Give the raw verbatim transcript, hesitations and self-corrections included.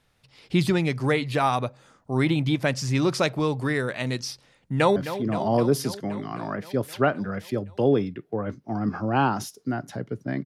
He's doing a great job reading defenses. He looks like Will Grier, and it's no, if, no, you know, no, all no, this no, is going no, on, or I feel no, threatened, no, or I feel no, bullied, or I, or I'm harassed, and that type of thing.